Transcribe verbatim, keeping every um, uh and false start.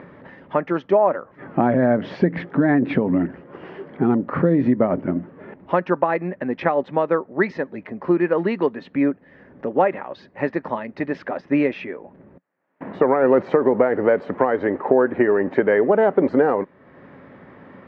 Hunter's daughter. I have six grandchildren, and I'm crazy about them. Hunter Biden and the child's mother recently concluded a legal dispute. The White House has declined to discuss the issue. So, Ryan, let's circle back to that surprising court hearing today. What happens now?